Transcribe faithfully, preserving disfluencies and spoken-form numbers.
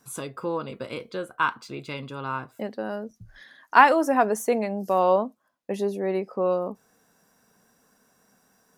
so corny, but it does actually change your life. It does. I also have a singing bowl, which is really cool.